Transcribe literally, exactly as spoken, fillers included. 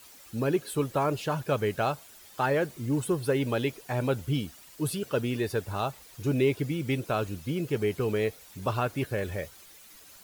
मलिक सुल्तान शाह का बेटा कायद यूसुफजई मलिक अहमद भी उसी कबीले से था जो नेकबी बिन ताजुद्दीन के बेटों में बहाती खैल है।